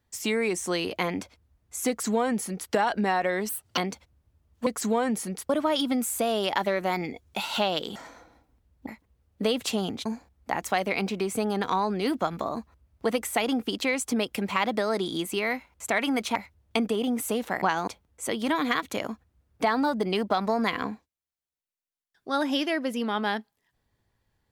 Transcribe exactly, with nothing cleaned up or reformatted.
seriously, and six one since that matters, and six one since... What do I even say other than, hey? They've changed. That's why they're introducing an all-new Bumble, with exciting features to make compatibility easier, starting the chat, and dating safer. Well, so you don't have to. Download the new Bumble now. Well, hey there, busy mama.